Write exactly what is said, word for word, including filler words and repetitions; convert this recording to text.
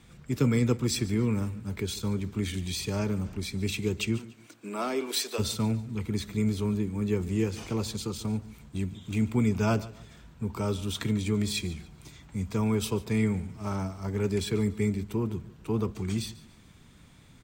E também da Polícia Civil, né, na questão de Polícia Judiciária, na Polícia Investigativa, na elucidação daqueles crimes onde, onde havia aquela sensação de, de impunidade no caso dos crimes de homicídio. Então eu só tenho a agradecer o empenho de todo, toda a polícia,